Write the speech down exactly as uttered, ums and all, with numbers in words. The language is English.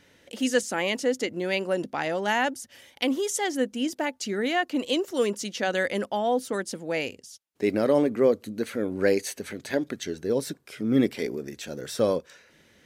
He's a scientist at New England Biolabs, and he says that these bacteria can influence each other in all sorts of ways. They not only grow at different rates, different temperatures, they also communicate with each other. So